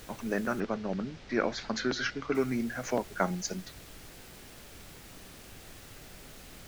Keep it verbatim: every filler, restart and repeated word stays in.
auch in Ländern übernommen, die aus französischen Kolonien hervorgegangen sind.